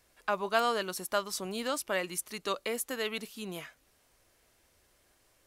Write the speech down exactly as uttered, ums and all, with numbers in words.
abogado de los Estados Unidos para el Distrito Este de Virginia.